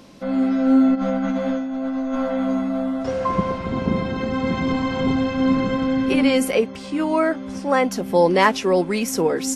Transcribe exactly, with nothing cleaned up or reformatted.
It is a pure, plentiful natural resource